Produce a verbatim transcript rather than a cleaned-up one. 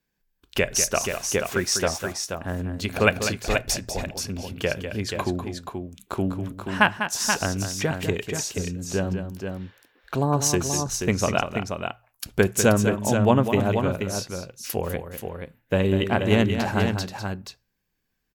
get, get stuff, get, get free, free stuff, free stuff, and, and you collect your Pepsi points, and you can get, get these cool, cool, cool, cool, cool hats, hats and, and jackets, jackets and, and um, glasses, glasses, things like that, things like that. But, but um, um, on one of the adverts, one of the adverts for it, for it, they, they at the end had had.